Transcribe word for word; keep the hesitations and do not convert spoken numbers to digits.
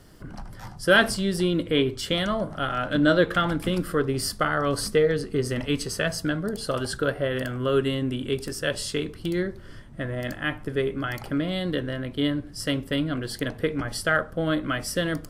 So that's using a channel. Uh, another common thing for these spiral stairs is an H S S member. So I'll just go ahead and load in the H S S shape here and then activate my command. And then again, same thing. I'm just going to pick my start point, my center point.